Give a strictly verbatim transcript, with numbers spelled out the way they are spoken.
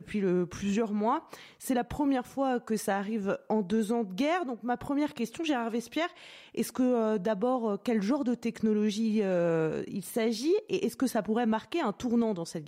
depuis le, plusieurs mois. C'est la première fois que ça arrive en deux ans de guerre. Donc ma première question, Gérard Vespierre, est-ce que euh, d'abord, quel genre de technologie euh, il s'agit et est-ce que ça pourrait marquer un tournant dans cette guerre ?